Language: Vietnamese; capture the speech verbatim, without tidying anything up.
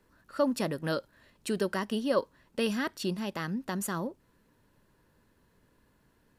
không trả được nợ. Chủ tàu cá ký hiệu T H chín hai tám tám sáu.